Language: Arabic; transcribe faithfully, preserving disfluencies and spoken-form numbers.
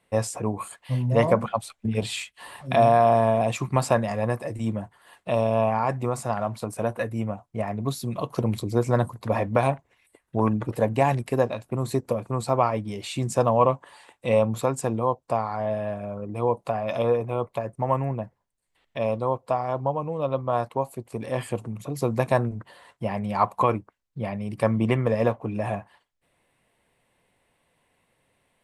هي الصاروخ اللي هي كانت الله. ب خمسة وعشرين قرش. الله. آه، اشوف مثلا اعلانات قديمه، آه، اعدي مثلا على مسلسلات قديمه. يعني بص، من اكتر المسلسلات اللي انا كنت بحبها واللي بترجعني كده ل ألفين وستة و2007، يجي عشرين سنه ورا، آه، مسلسل اللي هو بتاع آه، اللي هو بتاع آه، اللي هو بتاعت ماما نونا. آه، اللي هو بتاع ماما نونا لما توفت في الآخر. المسلسل ده كان يعني عبقري، يعني كان بيلم العيلة كلها.